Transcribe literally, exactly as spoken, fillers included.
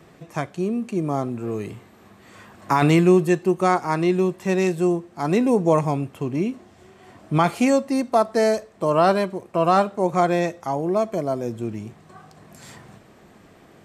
থাকিম কিমান ৰৈ আনিলো জেতুকা আনিলো থেৰেজু আনিলো বৰহম থুৰি মাখিয়তী পাতে তৰাৰে তৰাৰ পঘাৰে আউলা পেলালে জুৰি